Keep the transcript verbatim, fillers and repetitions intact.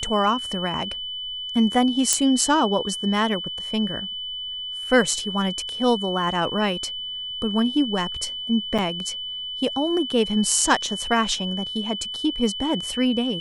tore off the rag, and then he soon saw what was the matter with the finger. First he wanted to kill the lad outright, but when he wept and begged, he only gave him such a thrashing that he had to keep his bed three days.